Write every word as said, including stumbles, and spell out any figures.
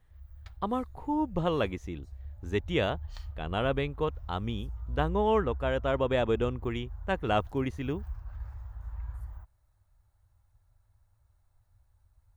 আমাৰ খুব ভাল লাগিছিল যেতিয়া কানাড়া বেংকত আমি ডাঙৰ লকাৰ এটাৰ বাবে আৱেদন কৰি তাক লাভ কৰিছিলোঁ।